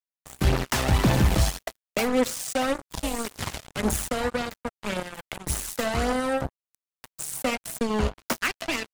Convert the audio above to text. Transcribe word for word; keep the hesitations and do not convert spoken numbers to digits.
They were so cute and so well prepared and so sexy. I can't